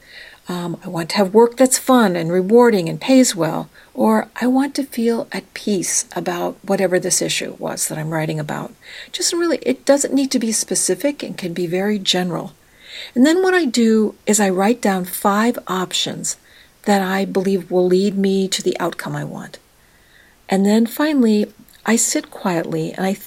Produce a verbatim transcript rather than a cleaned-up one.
Um, I want to have work that's fun and rewarding and pays well. Or I want to feel at peace about whatever this issue was that I'm writing about. Just really, it doesn't need to be specific and can be very general. And then what I do is I write down five options that I believe will lead me to the outcome I want. And then finally, I sit quietly and I